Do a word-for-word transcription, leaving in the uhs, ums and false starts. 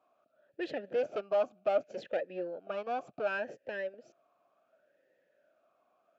Which of these symbols best describe you? Minus, plus, times.